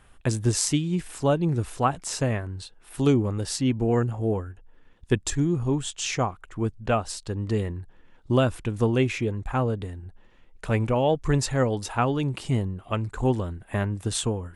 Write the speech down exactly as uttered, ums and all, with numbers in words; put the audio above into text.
As the sea, flooding the flat sands, flew on the sea-borne horde, the two hosts shocked with dust and din, left of the Latian paladin, clanged all Prince Harold's howling kin on Colan and the sword.